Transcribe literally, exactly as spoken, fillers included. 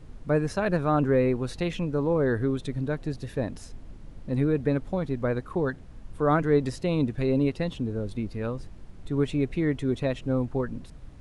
By the side of Andre was stationed the lawyer who was to conduct his defense, and who had been appointed by the court, for Andre disdained to pay any attention to those details, to which he appeared to attach no importance.